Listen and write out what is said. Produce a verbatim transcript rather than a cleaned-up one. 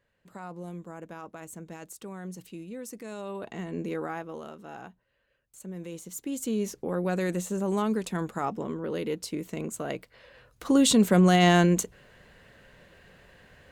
problem brought about by some bad storms a few years ago and the arrival of uh, some invasive species, or whether this is a longer-term problem related to things like pollution from land.